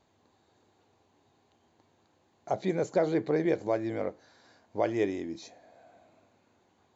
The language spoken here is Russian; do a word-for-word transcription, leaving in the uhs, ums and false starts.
афина скажи привет владимир валерьевич